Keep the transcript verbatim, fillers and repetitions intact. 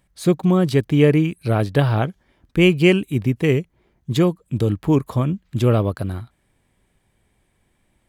ᱥᱩᱠᱢᱟ ᱡᱟᱹᱛᱤᱭᱟᱹᱨᱤ ᱨᱟᱡᱽᱰᱟᱦᱟᱨ ᱯᱮᱜᱮᱞ ᱤᱫᱤᱛᱮ ᱡᱚᱜᱽᱫᱚᱞᱯᱩᱨ ᱠᱷᱚᱱ ᱡᱚᱲᱟᱣ ᱟᱠᱟᱱᱟ ᱾